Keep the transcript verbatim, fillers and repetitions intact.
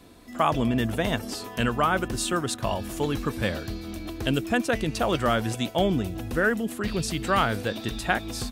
problem in advance and arrive at the service call fully prepared. And the Pentec IntelliDrive is the only variable frequency drive that detects,